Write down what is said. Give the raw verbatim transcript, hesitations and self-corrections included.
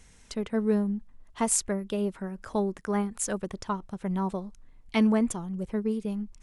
entered her room, Hesper gave her a cold glance over the top of her novel and went on with her reading.